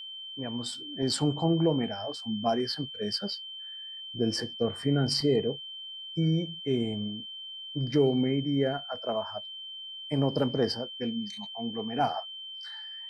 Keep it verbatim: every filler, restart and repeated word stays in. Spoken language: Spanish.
digamos, es un conglomerado, son varias empresas del sector financiero y eh, yo me iría a trabajar en otra empresa del mismo conglomerado.